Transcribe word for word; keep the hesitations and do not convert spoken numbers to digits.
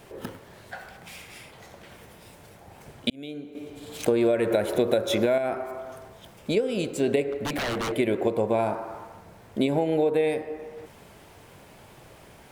移民と言われた人たちが唯一で理解できる言葉、日本語で